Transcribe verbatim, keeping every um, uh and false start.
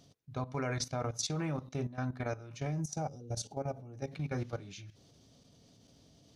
Dopo la Restaurazione ottenne anche la docenza alla Scuola Politecnica di Parigi.